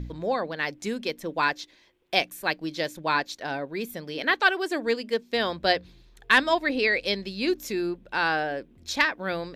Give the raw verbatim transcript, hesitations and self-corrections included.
more when I do get to watch X, like we just watched uh, recently. And I thought it was a really good film, but I'm over here in the YouTube uh, chat room,